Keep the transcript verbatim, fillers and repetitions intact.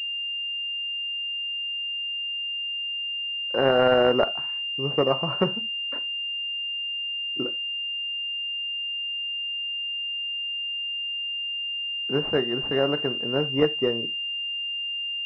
آه لا، بصراحة. لا، لسه لسه جايب لك الناس ديت يعني.